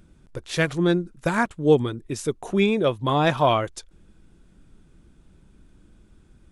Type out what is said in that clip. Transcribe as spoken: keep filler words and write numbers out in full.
But gentlemen, that woman is the queen of my heart.